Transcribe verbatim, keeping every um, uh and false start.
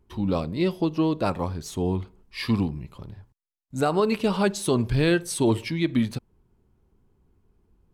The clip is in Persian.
طولانی خود رو در راه صلح شروع میکنه. زمانی که هاچسون پرت صلحجوی بریتانیا